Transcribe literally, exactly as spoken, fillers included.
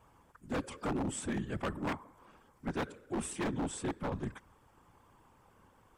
d'être annoncé, il n'y a pas que moi, mais d'être aussi annoncé par des